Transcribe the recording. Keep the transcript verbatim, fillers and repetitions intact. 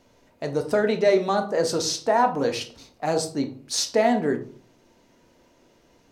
And the thirty-day month is established as the standard